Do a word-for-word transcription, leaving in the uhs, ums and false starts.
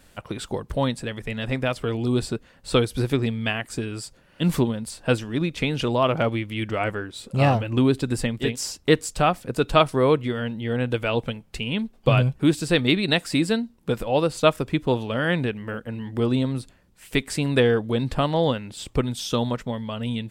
actually scored points and everything. And I think that's where Lewis, so specifically Max's influence has really changed a lot of how we view drivers. Yeah. Um, and Lewis did the same thing. It's it's tough. It's a tough road. You're in, you're in a developing team, but mm-hmm. who's to say maybe next season with all the stuff that people have learned and, and Williams fixing their wind tunnel and putting so much more money in